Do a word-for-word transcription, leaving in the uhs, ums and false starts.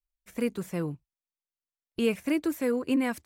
Εχθροί του Θεού. Οι εχθροί του Θεού είναι αυτοί